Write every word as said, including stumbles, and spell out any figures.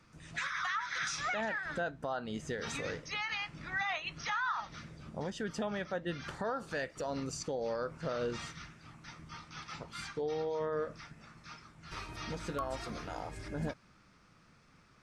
That that bunny, seriously. You did it! Great job! I wish you would tell me if I did perfect on the score, because score must have been awesome enough.